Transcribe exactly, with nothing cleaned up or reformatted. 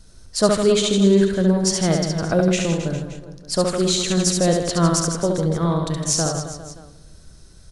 Softly she moved Clemence's head to her own shoulder. Softly she transferred the task of holding the arm to herself.